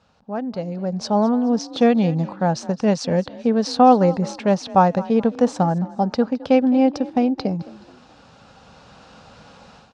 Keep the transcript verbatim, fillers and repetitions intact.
One day, when Solomon was journeying across the desert, he was sorely distressed by the heat of the sun until he came near to fainting.